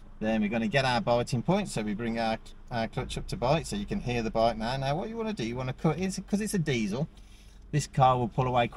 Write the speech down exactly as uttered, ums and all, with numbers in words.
Then we're going to get our biting point, so we bring our, our clutch up to bite, so you can hear the bite now. Now what you want to do, you want to cut, it's because it's a diesel, this car will pull away